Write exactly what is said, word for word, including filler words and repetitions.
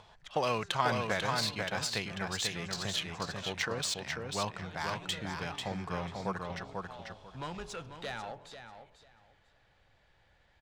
Hello, Tom Bettis, Utah State University Extension horticulturist, and welcome back to the Homegrown Horticulture. Moments of doubt